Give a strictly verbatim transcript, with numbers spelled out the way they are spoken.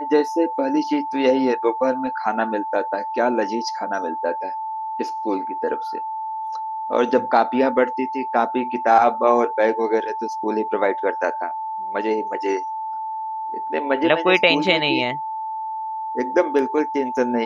जैसे पहली चीज तो यही है, दोपहर में खाना मिलता था, क्या लजीज खाना मिलता था स्कूल की तरफ से। और जब कापियां बढ़ती थी, कापी किताब और बैग वगैरह तो स्कूल ही प्रोवाइड करता था। मजे ही मजे, इतने मजे मतलब मैंने कोई स्कूल टेंशन में नहीं किए। है। एकदम बिल्कुल टेंशन नहीं।